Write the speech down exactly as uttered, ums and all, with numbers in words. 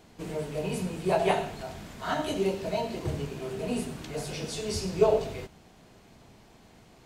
microrganismi via pianta, ma anche direttamente con dei microrganismi, le associazioni simbiotiche.